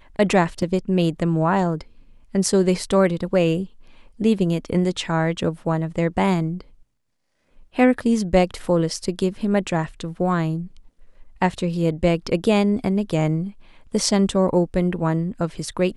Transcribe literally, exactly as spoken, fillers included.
A draught of it made them wild, and so they stored it away, leaving it in the charge of one of their band. Heracles begged Pholus to give him a draught of wine. After he had begged again and again, the centaur opened one of his great